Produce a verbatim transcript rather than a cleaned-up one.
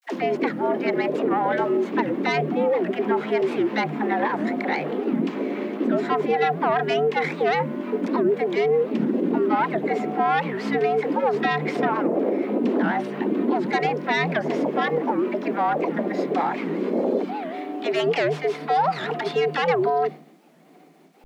Dinsdag wordt weer met die molen op municipaliteit nu en ik heb nog geen feedback van hulle afgekregen. Soms gaan ze een paar wenken geven om te doen, om water te sparen. Zo mensen van ons werk samen. Nou, ons kan niet werken als een span om een beetje water te besparen. Die wenken is dus volg als je je pannenboot